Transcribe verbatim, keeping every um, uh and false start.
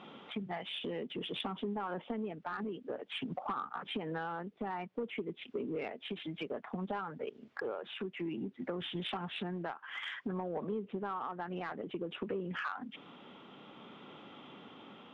现在是就是上升到了三点八的一个情况，而且呢，在过去的几个月，其实这个通胀的一个数据一直都是上升的。那么我们也知道，澳大利亚的这个储备银行